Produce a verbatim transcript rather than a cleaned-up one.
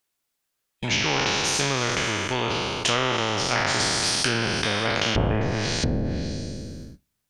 In short, similar to bullet, gyros axis spin direction.